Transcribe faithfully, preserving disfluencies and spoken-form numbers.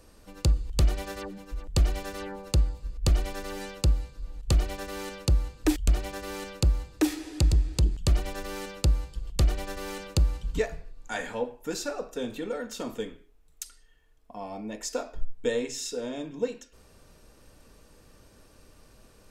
Yeah, I hope this helped and you learned something. Uh, next up, bass and lead.